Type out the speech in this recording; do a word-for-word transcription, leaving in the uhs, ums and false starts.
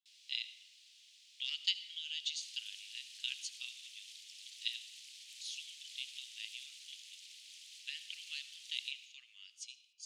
Toate înregistrările în cărți audio .eu sunt din domeniul public. Pentru mai multe informații,